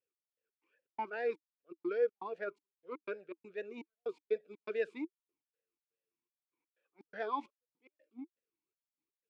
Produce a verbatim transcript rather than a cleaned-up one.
weiß und Löwen aufhört zu brüllen, werden wir nie herausfinden, wer wir sind. Und hör auf zu beten,